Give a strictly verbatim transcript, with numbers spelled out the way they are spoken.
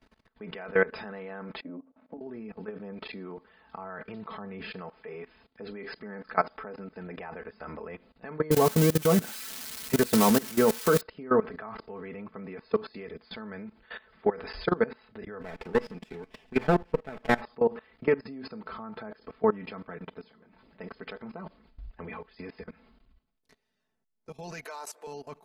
We gather at ten a.m. to fully live into our incarnational faith as we experience God's presence in the gathered assembly, and we welcome you to join us. In just a moment, you'll first hear with a gospel reading from the associated sermon for the service that you're about to listen to. We hope that that gospel gives you some context before you jump right into the sermon. Thanks for checking us out, and we hope to see you soon. The Holy Gospel according